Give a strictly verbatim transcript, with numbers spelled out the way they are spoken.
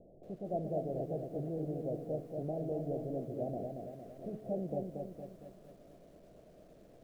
추수감사절에서 금요일인 것과 주말로 이어지는 기간에 실천됐던